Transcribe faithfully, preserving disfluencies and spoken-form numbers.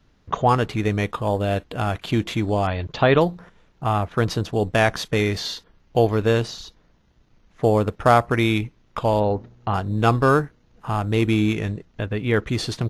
quantity, they may call that uh, Q T Y. And title, uh, for instance, we'll backspace over this. For the property called uh, number, uh, maybe in uh, the E R P system